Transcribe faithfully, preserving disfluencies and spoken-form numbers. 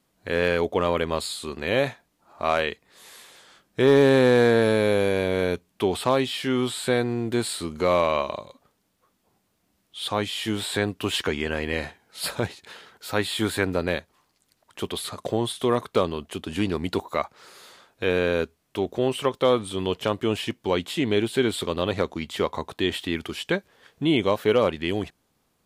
えー、行われますね。はい。えーっと、最終戦ですが、最終戦としか言えないね。最、最終戦だね。ちょっとさ、コンストラクターのちょっと順位を見とくか。えーっと、コンストラクターズのチャンピオンシップはいちいメルセデスがななひゃくいちは確定しているとして、にいがフェラーリでよんひゃく、